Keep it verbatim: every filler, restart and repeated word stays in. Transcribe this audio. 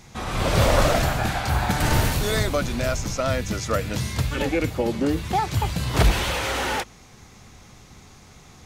There ain't a bunch of NASA scientists writing this. Can I get a cold brew? Yeah, of course.